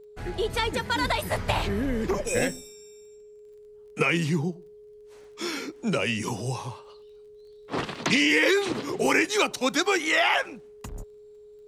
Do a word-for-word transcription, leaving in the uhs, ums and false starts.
イチャイチャパラダイスって。え？内容内容は言えん。俺にはとても言えん。